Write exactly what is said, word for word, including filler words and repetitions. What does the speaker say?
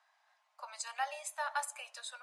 Come giornalista ha scritto su